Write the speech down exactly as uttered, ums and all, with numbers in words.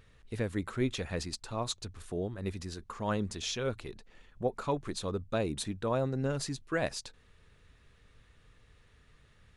If every creature has its task to perform, and if it is a crime to shirk it, what culprits are the babes who die on the nurse's breast?